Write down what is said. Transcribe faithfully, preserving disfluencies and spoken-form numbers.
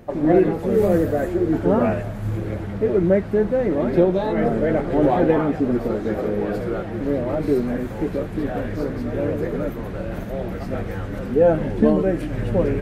Right. It would make their day, right? Till then, right. Right. Right. Well, they don't see themselves that way. Well, I do, man. Pick up people and put them in there. Yeah. Well,